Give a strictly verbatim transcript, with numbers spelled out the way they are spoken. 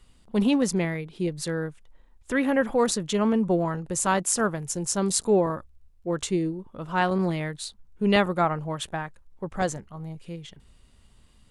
When he was married, he observed, three hundred horse of gentlemen born, besides servants, and some score or two of Highland lairds, who never got on horseback, were present on the occasion.